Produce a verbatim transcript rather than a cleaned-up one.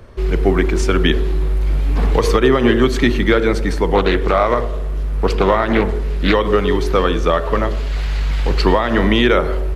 Republike Srbije, ostvarivanju ljudskih i građanskih sloboda i prava, poštovanju i odbrani Ustava i zakona, očuvanju mira